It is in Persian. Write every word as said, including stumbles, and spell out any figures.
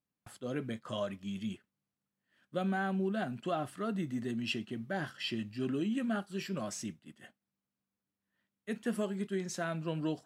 رفتار بکارگیری و معمولاً تو افرادی دیده میشه که بخش جلویی مغزشون آسیب دیده. اتفاقی که تو این سندروم رخ